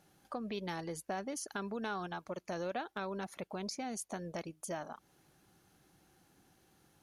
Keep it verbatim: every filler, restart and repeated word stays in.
Combinar les dades amb una ona portadora a una freqüència estandarditzada.